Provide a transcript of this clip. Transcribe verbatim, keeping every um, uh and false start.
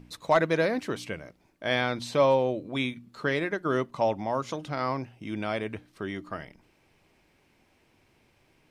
It's quite a bit of interest in it. And so we created a group called Marshalltown United for Ukraine.